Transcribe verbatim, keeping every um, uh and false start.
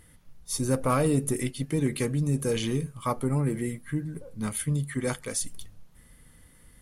Ces appareils étaient équipés de cabines étagées rappelant les véhicules d'un funiculaire classique.